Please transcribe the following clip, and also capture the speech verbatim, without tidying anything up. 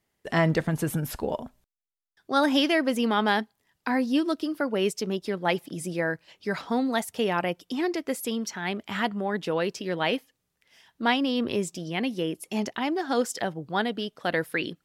and differences in school. Well, hey there, busy mama. Are you looking for ways to make your life easier, your home less chaotic, and at the same time add more joy to your life? My name is Deanna Yates, and I'm the host of Wanna Be Clutter Free,